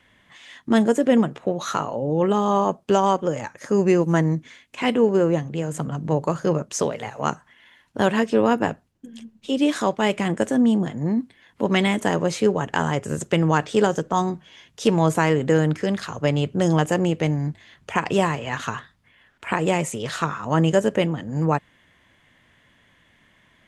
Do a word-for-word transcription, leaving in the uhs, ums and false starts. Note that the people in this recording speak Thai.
มันก็จะเป็นเหมือนภูเขารอบรอบเลยอะคือวิวมันแค่ดูวิวอย่างเดียวสำหรับโบก็คือแบบสวยแล้วอะแล้วถ้าคิดว่าแบบอืมที่ที่เขาไปกันก็จะมีเหมือนโบไม่แน่ใจว่าชื่อวัดอะไรแต่จะเป็นวัดที่เราจะต้องขี่มอเตอร์ไซค์หรือเดินขึ้นเขาไปนิดนึงแล้วจะมีเป็นพระใหญ่อะค่ะพระใหญ่สีขาวอันนี้ก็จะเป็นเหมือนวัด